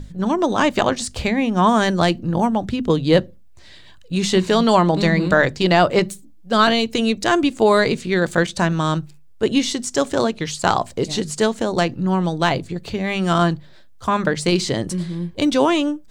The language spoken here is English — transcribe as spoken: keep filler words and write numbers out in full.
normal life. Y'all are just carrying on like normal people. Yep. You should feel normal during mm-hmm. birth. You know, it's not anything you've done before if you're a first-time mom, but you should still feel like yourself. It yeah. should still feel like normal life. You're carrying on conversations, mm-hmm. enjoying